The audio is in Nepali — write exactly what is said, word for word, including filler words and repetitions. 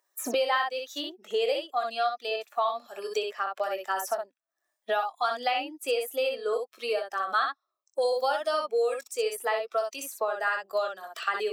बेलादेखि धेरै अन्य प्लेटफर्महरू देखा परेका छन् र अनलाइन चेसले लोकप्रियतामा ओभर द बोर्ड चेसलाई प्रतिस्पर्धा गर्न थाल्यो।